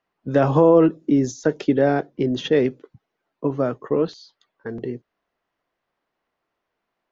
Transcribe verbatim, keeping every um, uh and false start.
The hall is circular in shape, over across and deep.